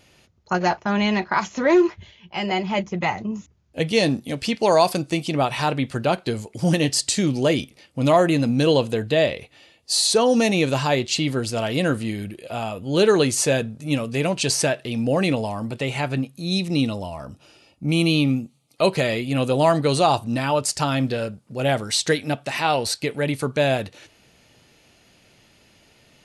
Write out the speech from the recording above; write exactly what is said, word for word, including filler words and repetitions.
plug that phone in across the room, and then head to bed. Again, you know, people are often thinking about how to be productive when it's too late, when they're already in the middle of their day. So many of the high achievers that I interviewed uh, literally said, you know, they don't just set a morning alarm, but they have an evening alarm, meaning, okay, you know, the alarm goes off. Now it's time to whatever, straighten up the house, get ready for bed.